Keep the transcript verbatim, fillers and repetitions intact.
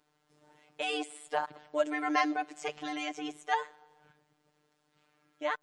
Easter. What do we remember particularly at Easter? Yeah?